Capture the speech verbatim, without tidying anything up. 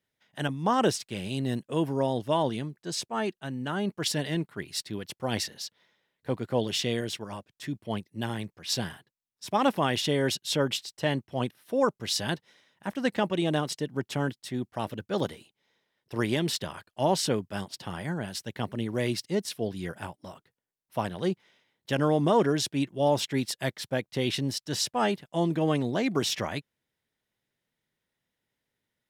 and a modest gain in overall volume despite a nine percent increase to its prices. Coca-Cola shares were up two point nine percent. Spotify shares surged ten point four percent after the company announced it returned to profitability. three M stock also bounced higher as the company raised its full-year outlook. Finally, General Motors beat Wall Street's expectations despite ongoing labor strike